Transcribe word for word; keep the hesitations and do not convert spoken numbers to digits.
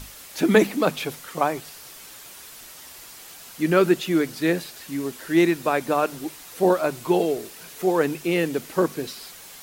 to make much of Christ. You know that you exist. You were created by God for a goal, for an end, a purpose.